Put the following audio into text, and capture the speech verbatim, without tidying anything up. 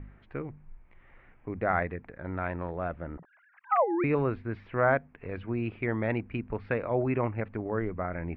too, who died at nine eleven. Feel is this threat, as we hear many people say, oh, we don't have to worry about anything.